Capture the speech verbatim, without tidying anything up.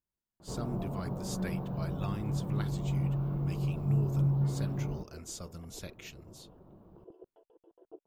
Some divide the state by lines of latitude, making northern, central and southern sections.